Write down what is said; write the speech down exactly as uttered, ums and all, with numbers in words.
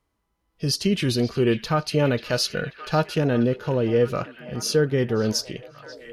His teachers included Tatiana Kestner, Tatiana Nikolayeva, and Sergei Durinsky.